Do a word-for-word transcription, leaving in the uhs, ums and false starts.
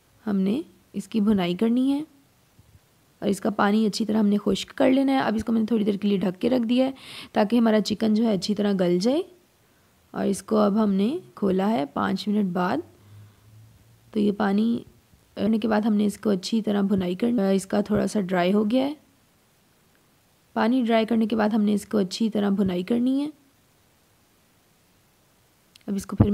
हमने इसकी भुनाई करनी है और इसका पानी अच्छी तरह हमने खुश्क कर लेना है। अब इसको मैंने थोड़ी देर के लिए ढक के रख दिया है ताकि हमारा चिकन जो है अच्छी तरह गल जाए। और इसको अब हमने खोला है पाँच मिनट बाद। तो ये पानी करने के बाद हमने इसको अच्छी तरह भुनाई करना है। इसका थोड़ा सा ड्राई हो गया है। पानी ड्राई करने के बाद हमने इसको अच्छी तरह भुनाई करनी है। अब इसको फिर